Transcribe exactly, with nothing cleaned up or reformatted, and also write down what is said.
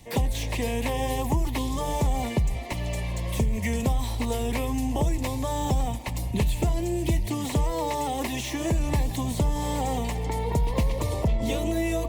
Kaç kere vurdular tüm günahlarım boynuna. Lütfen git uzağa, düşürme tuzağa. Yanıyor